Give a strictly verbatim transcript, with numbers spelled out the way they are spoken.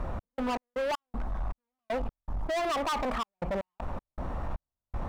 วันเรื่องเรื่องนั้นกลายเป็นข่าวใหญ่ไปแล้ว